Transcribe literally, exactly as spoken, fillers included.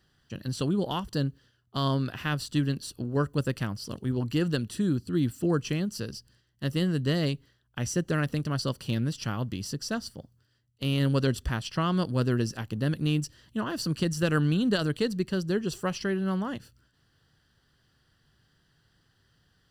And so we will often um, have students work with a counselor. We will give them two, three, four chances. And at the end of the day, I sit there and I think to myself, can this child be successful? And whether it's past trauma, whether it is academic needs, you know, I have some kids that are mean to other kids because they're just frustrated on life.